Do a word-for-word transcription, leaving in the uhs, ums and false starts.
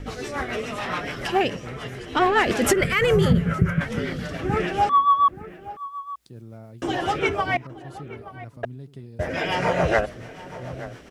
Okay. All right, it's an enemy. Que la, la familia que